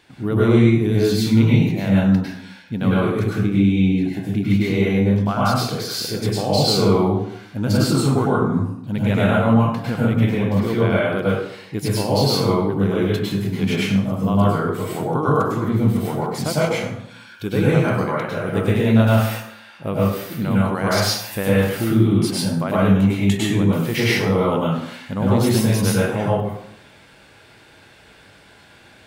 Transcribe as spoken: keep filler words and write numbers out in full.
really is unique. And, you know, it could be the B P A in plastics. It's also, and this is important, and again, I don't want to make anyone feel bad, but it's also related to the condition of the mother before birth, or even before conception. Do they have the right diet? Are they getting enough of, you know, grass-fed foods and vitamin K two and fish oil and, and all these things that help